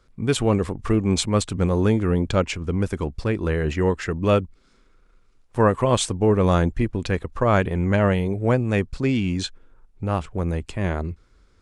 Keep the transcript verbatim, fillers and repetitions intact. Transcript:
This wonderful prudence must have been a lingering touch of the mythical plate-layer's Yorkshire blood, for across the borderline people take a pride in marrying when they please, not when they can.